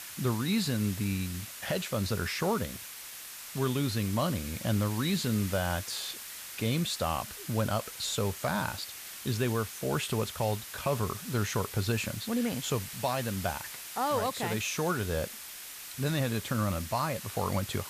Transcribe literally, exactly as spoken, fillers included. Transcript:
The reason the hedge funds that are shorting were losing money, and the reason that GameStop went up so fast, is they were forced to what's called cover their short positions. What do you mean? So buy them back. Oh, right? Okay. So they shorted it. Then they had to turn around and buy it before it went too